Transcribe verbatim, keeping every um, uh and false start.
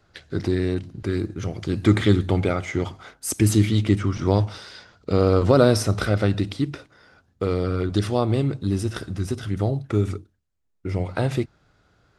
des, des, genre des degrés de température spécifiques et tout, tu vois. Euh, voilà, c'est un travail d'équipe. Euh, des fois même, les êtres, des êtres vivants peuvent genre infecter